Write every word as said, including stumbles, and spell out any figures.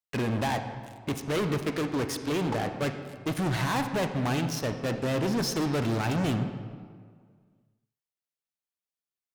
in that. It's very difficult to explain that, but if you have that mindset that there is a silver lining,